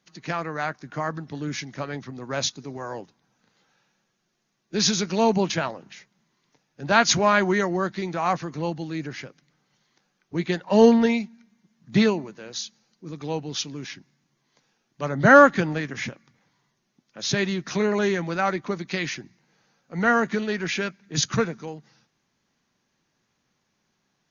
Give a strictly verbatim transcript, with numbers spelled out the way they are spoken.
to counteract the carbon pollution coming from the rest of the world. This is a global challenge, and that's why we are working to offer global leadership. We can only deal with this with a global solution. But American leadership, I say to you clearly and without equivocation, American leadership is critical